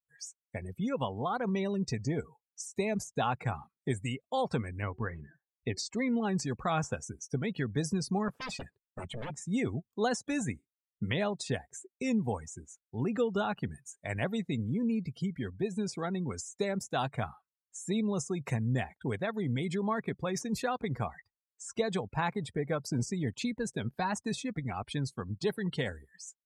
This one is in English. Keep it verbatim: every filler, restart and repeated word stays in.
And if you have a lot of mailing to do, Stamps dot com is the ultimate no-brainer. It streamlines your processes to make your business more efficient, which makes you less busy. Mail checks, invoices, legal documents, and everything you need to keep your business running with Stamps dot com. Seamlessly connect with every major marketplace and shopping cart. Schedule package pickups and see your cheapest and fastest shipping options from different carriers.